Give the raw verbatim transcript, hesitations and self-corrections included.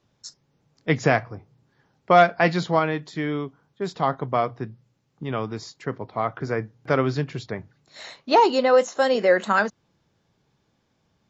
Exactly. But I just wanted to just talk about the, you know, this triple talk because I thought it was interesting. Yeah, you know, it's funny. There are times